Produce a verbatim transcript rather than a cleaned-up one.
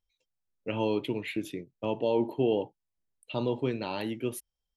然后这种事情，然后包括他们会拿一个